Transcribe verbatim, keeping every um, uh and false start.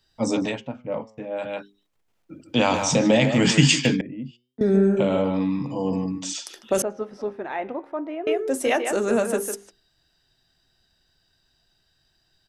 Also in der Staffel auch sehr, ja, sehr merkwürdig, finde ich. Mhm. Ähm, und Was hast du so für einen Eindruck von dem bis jetzt? Also das ist jetzt